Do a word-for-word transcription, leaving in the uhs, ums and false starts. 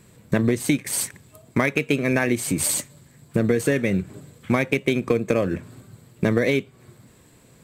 Number six, marketing analysis. Number seven, marketing control. Number eight,